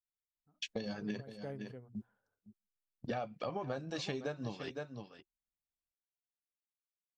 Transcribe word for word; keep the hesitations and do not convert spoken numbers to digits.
Başka yani Başkaymış yani. ama. Ya ama Ya ben de ama ben şeyden de dolayı şeyden dolayı